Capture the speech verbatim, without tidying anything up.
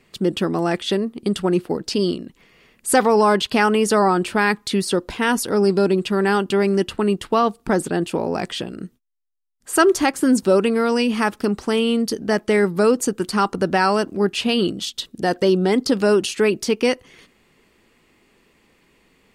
midterm election in twenty fourteen. Several large counties are on track to surpass early voting turnout during the twenty twelve presidential election. Some Texans voting early have complained that their votes at the top of the ballot were changed, that they meant to vote straight ticket,